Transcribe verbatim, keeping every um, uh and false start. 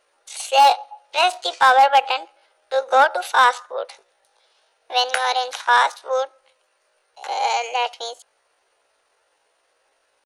Press the power button to go to fast food. When you are in fast food, uh, let me see.